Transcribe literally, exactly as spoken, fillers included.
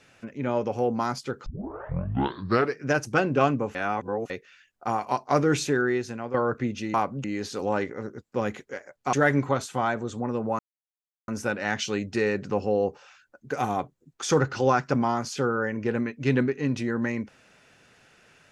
you know, the whole monster that that's been done before. Uh, other series and other R P Gs like like uh, Dragon Quest five was one of the ones that actually did the whole uh, sort of collect a monster and get him get him into your main